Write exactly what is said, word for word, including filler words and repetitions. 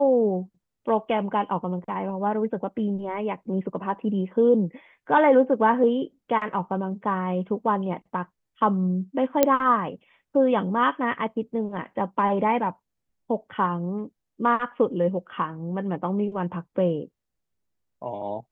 โปรแกรมการออกกำลังกายเพราะว่ารู้สึกว่าปีเนี้ยอยากมีสุขภาพที่ดีขึ้นก็เลยรู้สึกว่าเฮ้ยการออกกำลังกายทุกวันเนี่ยตักทำไม่ค่อยได้คืออย่างมากนะอาทิตย์หนึ่งอ่ะจะไปได้แบบหกครั้งมากสุดเลยหกครั้งมันเหมือนต้องมีวันพักเบรกอ๋อ